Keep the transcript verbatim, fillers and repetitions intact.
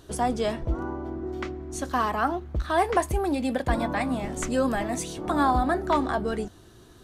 saja. Sekarang, kalian pasti menjadi bertanya-tanya, sejauh mana sih pengalaman kaum aborigin